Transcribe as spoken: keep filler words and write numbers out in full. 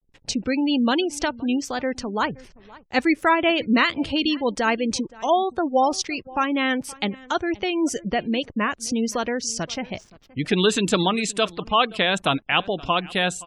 to bring the Money Stuff newsletter to life. Every Friday, Matt and Katie will dive into all the Wall Street finance and other things that make Matt's newsletter such a hit. You can listen to Money Stuff the podcast on Apple Podcasts,